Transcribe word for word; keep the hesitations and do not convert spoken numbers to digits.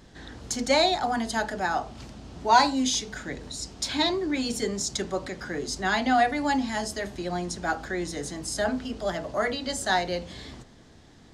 Today I want to talk about why you should cruise. ten reasons to book a cruise. Now I know everyone has their feelings about cruises, and some people have already decided